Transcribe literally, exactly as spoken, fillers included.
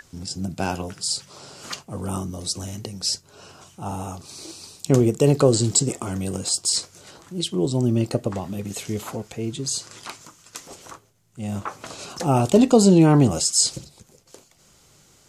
and the battles around those landings. Uh, here we get. Then it goes into the army lists. These rules only make up about maybe three or four pages. Yeah. Uh, then it goes into the army lists.